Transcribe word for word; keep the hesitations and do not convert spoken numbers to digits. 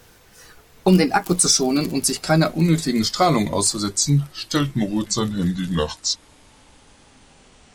Um den Akku zu schonen und sich keiner unnötigen Strahlung auszusetzen, stellt Moritz sein Handy nachts.